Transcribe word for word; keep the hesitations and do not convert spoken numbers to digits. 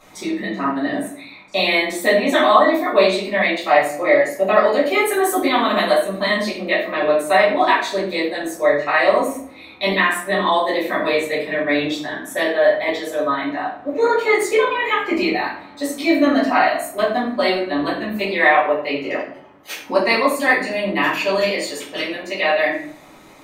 two pentominoes. And so these are all the different ways you can arrange five squares. With our older kids, and this will be on one of my lesson plans you can get from my website, we'll actually give them square tiles and ask them all the different ways they can arrange them so the edges are lined up. With little kids, you don't even have to do that. Just give them the tiles. Let them play with them. Let them figure out what they do. What they will start doing naturally is just putting them together